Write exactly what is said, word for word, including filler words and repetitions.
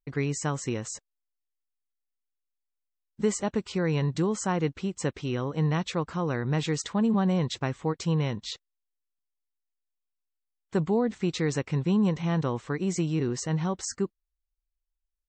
degrees Celsius. This Epicurean dual-sided pizza peel in natural color measures twenty-one inch by fourteen inch. The board features a convenient handle for easy use and helps scoop